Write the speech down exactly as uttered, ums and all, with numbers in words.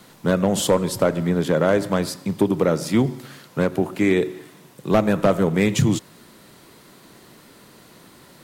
né, não só no estado de Minas Gerais, mas em todo o Brasil, né, porque, lamentavelmente, os